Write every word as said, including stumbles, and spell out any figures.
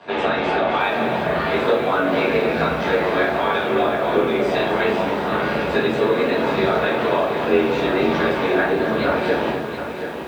It's like so I it's the one thing in the country where I'm like fully separate. So this all gets into the like, oh, it's interesting, I didn't know.